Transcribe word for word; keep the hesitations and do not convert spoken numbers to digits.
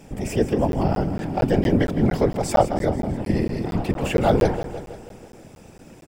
diecisiete vamos a, a tener mejor pasada, digamos, eh, institucional de